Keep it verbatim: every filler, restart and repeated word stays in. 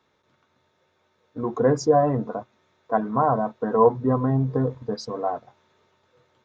Lucrecia entra, calmada pero obviamente desolada.